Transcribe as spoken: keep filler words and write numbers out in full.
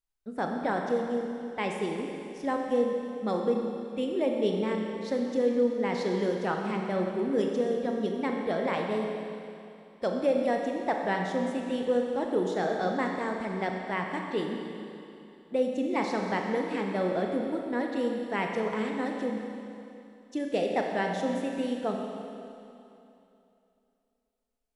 Sản phẩm trò chơi như tài xỉu, slot game, mậu binh, tiến lên miền Nam, sân chơi luôn là sự lựa chọn hàng đầu của người chơi trong những năm trở lại đây. Cổng game do chính tập đoàn Sun City World có trụ sở ở Macau thành lập và phát triển. Đây chính là sòng bạc lớn hàng đầu ở Trung Quốc nói riêng và châu Á nói chung. Chưa kể tập đoàn Sun City còn